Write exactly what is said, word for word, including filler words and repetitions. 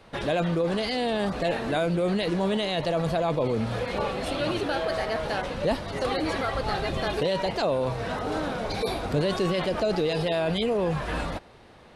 Dalam dua minit eh, dalam dua minit, lima minit eh, tak ada masalah apa pun. Sebelum ni sebab apa tak daftar? Ya? Sebelum ni sebab apa tak daftar? Saya tak tahu. Hmm. Pasal itu saya tak tahu tu yang saya ni tu.